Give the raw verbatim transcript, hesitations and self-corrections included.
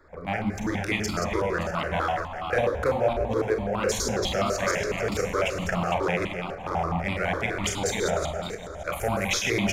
ninety-three kids in our program right now. They'll go up a little bit more as soon as stuff, like the freshmen come out late. Um, and I think we still see a, a foreign exchange